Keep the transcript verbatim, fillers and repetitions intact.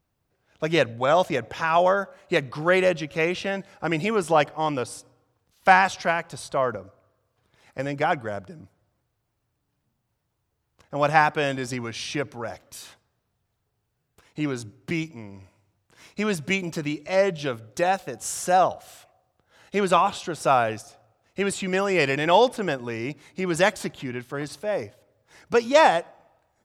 Like he had wealth, he had power, he had great education. I mean, he was like on the fast track to stardom. And then God grabbed him. And what happened is he was shipwrecked. He was beaten. He was beaten to the edge of death itself. He was ostracized. He was humiliated. And ultimately, he was executed for his faith. But yet,